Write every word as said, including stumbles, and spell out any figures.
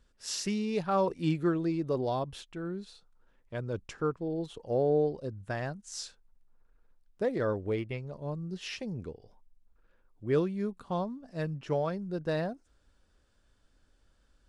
See how eagerly the lobsters and the turtles all advance. They are waiting on the shingle. Will you come and join the dance?